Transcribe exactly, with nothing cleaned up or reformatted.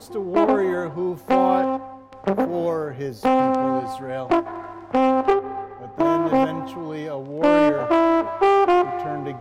Just a warrior who fought for his people Israel, but then eventually a warrior who turned against